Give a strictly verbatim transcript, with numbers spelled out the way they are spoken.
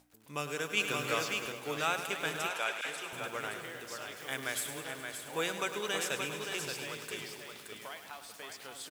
मगरबी गंगा कोलार के पैंतीस बढ़ाए, मैसूर, कोयम्बटूर, सलीम